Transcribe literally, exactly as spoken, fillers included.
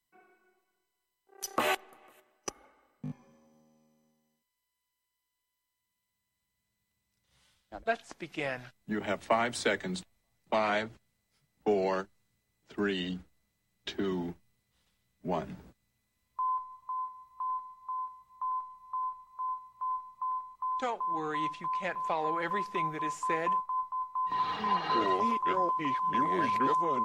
Let's begin. You have five seconds. Five, four, three, two, one. Don't worry if you can't follow everything that is said.